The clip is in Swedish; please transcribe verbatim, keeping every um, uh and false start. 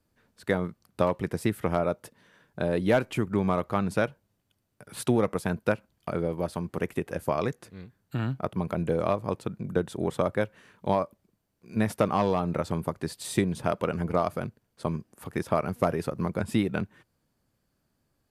ska jag ta upp lite siffror här, att eh, hjärtsjukdomar och cancer, stora procenter över vad som på riktigt är farligt. Mm. Mm. Att man kan dö av, alltså dödsorsaker. Och nästan alla andra som faktiskt syns här på den här grafen, som faktiskt har en färg så att man kan se den,